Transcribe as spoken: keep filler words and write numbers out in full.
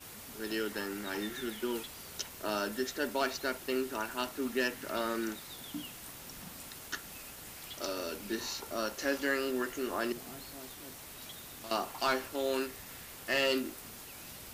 video than I usually do. Uh, just step-by-step things on how to get um, uh, this uh, tethering working on your uh, iPhone, and